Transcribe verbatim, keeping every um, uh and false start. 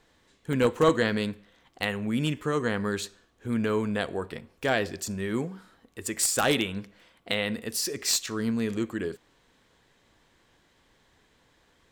who know programming, and we need programmers who know networking. Guys, it's new, it's exciting, and it's extremely lucrative.